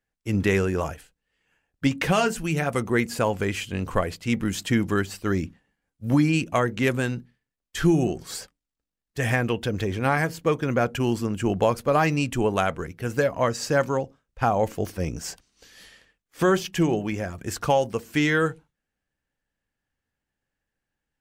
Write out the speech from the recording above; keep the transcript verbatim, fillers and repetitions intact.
in daily life. Because we have a great salvation in Christ, Hebrews two, verse three, we are given tools to handle temptation. I have spoken about tools in the toolbox, but I need to elaborate because there are several powerful things. First tool we have is called the fear